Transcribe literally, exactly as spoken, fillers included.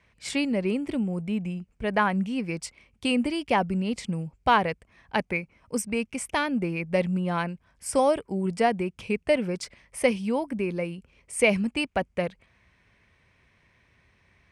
ਸ਼੍ਰੀ ਨਰਿੰਦਰ ਮੋਦੀ ਦੀ ਪ੍ਰਧਾਨਗੀ ਵਿੱਚ ਕੇਂਦਰੀ ਕੈਬਨਿਟ ਨੂੰ ਭਾਰਤ ਅਤੇ ਉਜ਼ਬੇਕਿਸਤਾਨ ਦੇ ਦਰਮਿਆਨ ਸੌਰ ਊਰਜਾ ਦੇ ਖੇਤਰ ਵਿੱਚ ਸਹਿਯੋਗ ਦੇ ਲਈ ਸਹਿਮਤੀ ਪੱਤਰ